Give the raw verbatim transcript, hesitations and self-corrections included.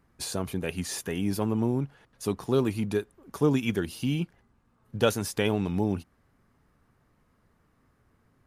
assumption that he stays on the moon. So clearly he did. Clearly, either he doesn't stay on the moon.